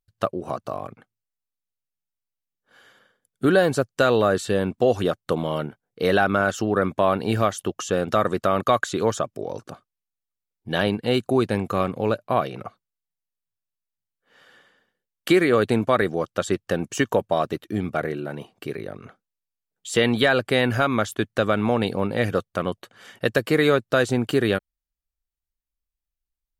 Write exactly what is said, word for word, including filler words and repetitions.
että uhataan. Yleensä tällaiseen pohjattomaan, elämää suurempaan ihastukseen tarvitaan kaksi osapuolta. Näin ei kuitenkaan ole aina. Kirjoitin pari vuotta sitten Psykopaatit ympärilläni -kirjan. Sen jälkeen hämmästyttävän moni on ehdottanut, että kirjoittaisin kirjan